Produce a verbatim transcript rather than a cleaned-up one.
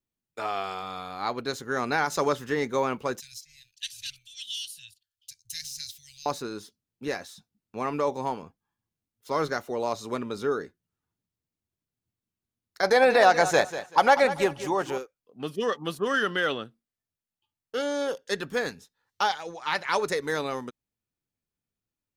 Uh, I would disagree on that. I saw West Virginia go in and play Tennessee. Texas got four losses. T- Texas has four losses. Yes, one of them to Oklahoma. Florida's got four losses. Win to Missouri. At the end of the day, like I said, I'm not going to give Georgia, Missouri, Missouri or Maryland. Uh, it depends. I, I I would take Maryland over.